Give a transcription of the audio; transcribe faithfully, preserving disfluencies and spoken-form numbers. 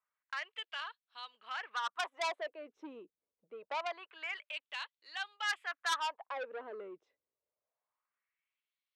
अंततः हम घर वापस जा सकैत छी। दीपावलीक लेल एकटा लंबा सप्ताहांत आबि रहल अछि।